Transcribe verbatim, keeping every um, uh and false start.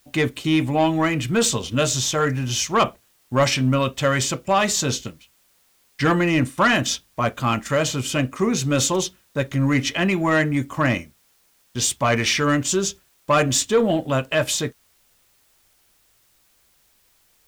give Kyiv long-range missiles necessary to disrupt Russian military supply systems. Germany and France, by contrast, have sent cruise missiles that can reach anywhere in Ukraine. Despite assurances, Biden still won't let F sixteen